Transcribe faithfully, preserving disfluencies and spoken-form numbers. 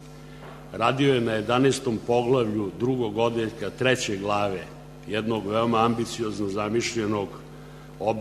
Radio je na jedanaestom poglavlju drugog odeljka treće glave jednog veoma ambiciozno zamišljenog